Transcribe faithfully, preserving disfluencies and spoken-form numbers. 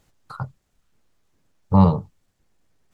かうん。